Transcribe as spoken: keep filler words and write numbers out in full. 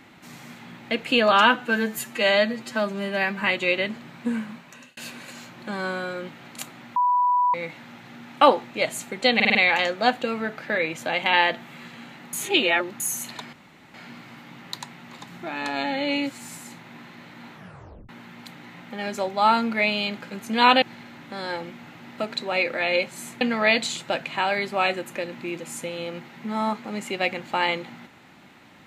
I peel off, but it's good. It tells me that I'm hydrated. um, oh, yes, for dinner I had leftover curry, so I had rice, rice, and it was a long grain, it's not a um, cooked white rice. Enriched, but calories wise it's going to be the same. No, let me see if I can find